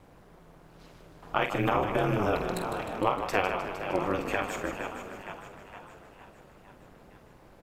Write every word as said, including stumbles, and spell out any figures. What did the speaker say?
I can now bend the lock tab over the cap screen.